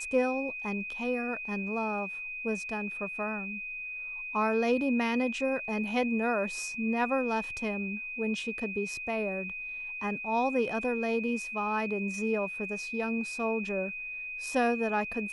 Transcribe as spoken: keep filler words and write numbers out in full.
skill and care and love was done for Fern. Our lady manager and head nurse never left him when she could be spared, and all the other ladies vied in zeal for this young soldier, so that I could